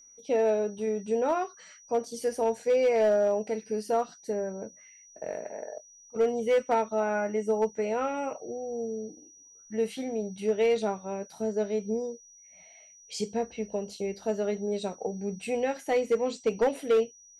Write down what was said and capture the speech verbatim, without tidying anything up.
euh, du, du Nord, quand ils se sont fait euh, en quelque sorte euh, euh, colonisés par euh, les Européens, où le film il durait genre euh, trois heures et demie. J'ai pas pu continuer trois heures et demie, genre au bout d'une heure, ça y est, c'est bon, j'étais gonflée.